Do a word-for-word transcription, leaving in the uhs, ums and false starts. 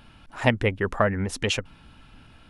I beg your pardon, Miss Bishop.